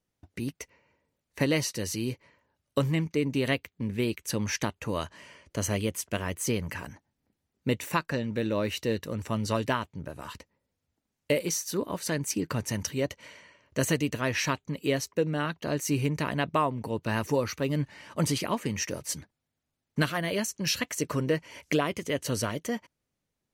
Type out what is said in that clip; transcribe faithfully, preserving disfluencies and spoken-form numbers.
Biegt, verlässt er sie und nimmt den direkten Weg zum Stadttor, das er jetzt bereits sehen kann. Mit Fackeln beleuchtet und von Soldaten bewacht. Er ist so auf sein Ziel konzentriert, dass er die drei Schatten erst bemerkt, als sie hinter einer Baumgruppe hervorspringen und sich auf ihn stürzen. Nach einer ersten Schrecksekunde gleitet er zur Seite,